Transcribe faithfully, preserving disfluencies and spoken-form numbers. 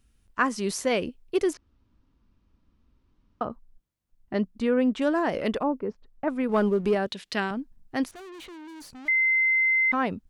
As you say, it is... And during July and August, everyone will be out of town, and so we shall lose no time.